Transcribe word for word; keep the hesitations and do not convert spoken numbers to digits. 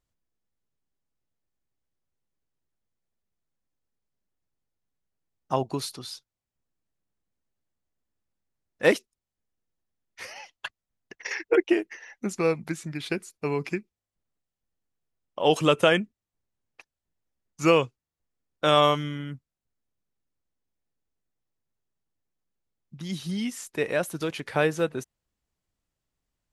Augustus. Echt? Okay, das war ein bisschen geschätzt, aber okay. Auch Latein. So, ähm, wie hieß der erste deutsche Kaiser des